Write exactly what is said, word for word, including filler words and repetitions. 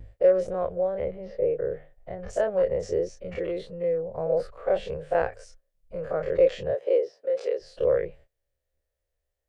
There was not one in his favor, and some witnesses introduced new, almost crushing facts in contradiction of his Missus story.